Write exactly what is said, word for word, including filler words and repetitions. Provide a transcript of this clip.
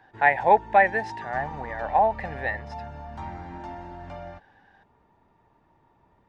I hope by this time we are all convinced